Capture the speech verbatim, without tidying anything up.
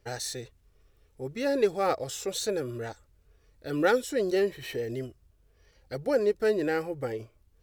ase. Obiara ne hɔ a ɔso sene mmara. Mmara nso nyɛ nhwehwɛ anim. Ɛbɔ nnipa nyinaa ho ban.